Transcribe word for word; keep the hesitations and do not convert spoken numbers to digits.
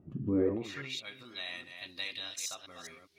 word. Initially overland and later submarine.